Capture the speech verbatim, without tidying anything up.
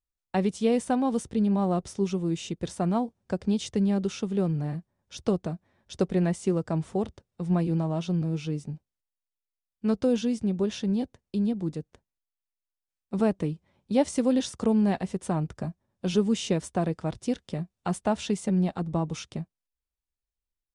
А ведь я и сама воспринимала обслуживающий персонал как нечто неодушевленное, что-то, что приносило комфорт в мою налаженную жизнь. Но той жизни больше нет и не будет. В этой я всего лишь скромная официантка, живущая в старой квартирке, оставшейся мне от бабушки.